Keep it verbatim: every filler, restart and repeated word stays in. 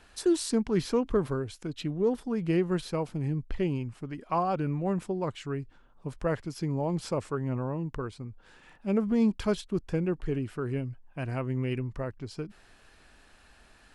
This is simply so perverse that she willfully gave herself and him pain for the odd and mournful luxury of practicing long-suffering on her own person, and of being touched with tender pity for him at having made him practice it.